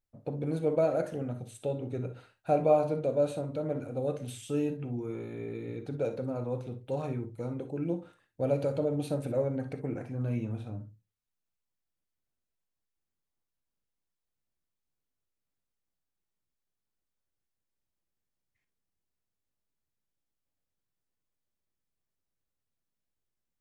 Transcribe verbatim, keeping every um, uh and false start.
طب بالنسبة بقى للأكل وإنك هتصطاد وكده، هل بقى هتبدأ بقى مثلا تعمل أدوات للصيد وتبدأ تعمل أدوات للطهي والكلام ده كله، ولا تعتمد مثلا في الأول إنك تاكل الأكل ني مثلا؟